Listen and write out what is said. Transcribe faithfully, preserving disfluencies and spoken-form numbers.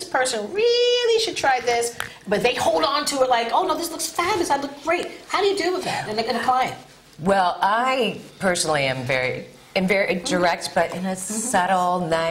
this person really should try this, but they hold on to it like, oh no, this looks fabulous, I look great. How do you deal with that in a, in a client? Well, I personally am very, am very direct, but in a mm-hmm. subtle, nice